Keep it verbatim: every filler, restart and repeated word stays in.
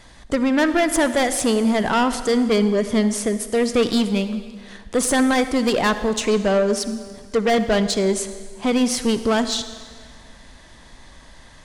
The remembrance of that scene had often been with him since Thursday evening. The sunlight through the apple tree boughs, the red bunches, Hetty's sweet blush.